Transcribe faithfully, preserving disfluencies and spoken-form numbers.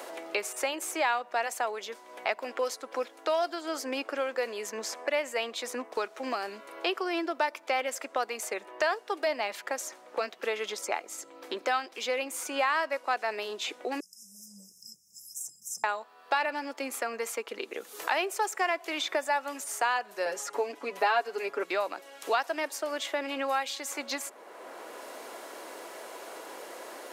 essencial para a saúde, é composto por todos os micro-organismos presentes no corpo humano, incluindo bactérias que podem ser tanto benéficas quanto prejudiciais. Então, gerenciar adequadamente o para a manutenção desse equilíbrio. Além de suas características avançadas com o cuidado do microbioma, o Atomy Absolute Feminine Wash se diz